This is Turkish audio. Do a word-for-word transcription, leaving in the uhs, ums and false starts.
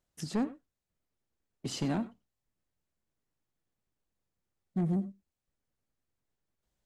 Sıcak bir şeyler. Hı hı.